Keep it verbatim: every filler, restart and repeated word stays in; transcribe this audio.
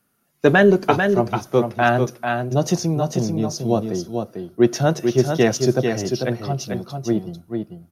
The man looked up from his book and, and noticing nothing newsworthy, returned his gaze to the page and continued reading.